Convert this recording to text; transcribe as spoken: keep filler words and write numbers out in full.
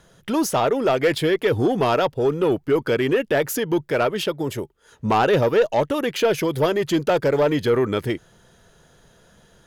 કેટલું સારું લાગે છે કે હું મારા ફોનનો ઉપયોગ કરીને ટેક્સી બુક કરાવી શકું છું. મારે હવે ઓટો રિક્ષા શોધવાની ચિંતા કરવાની જરૂર નથી.